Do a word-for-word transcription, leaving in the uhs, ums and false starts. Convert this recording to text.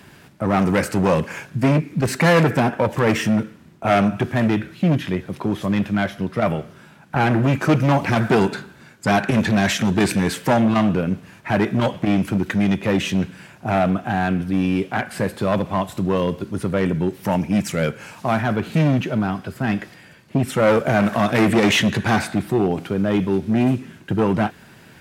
around the rest of the world. The, the scale of that operation um, depended hugely, of course, on international travel. And we could not have built that international business from London had it not been for the communication um, and the access to other parts of the world that was available from Heathrow. I have a huge amount to thank Heathrow and our aviation capacity for to enable me to build that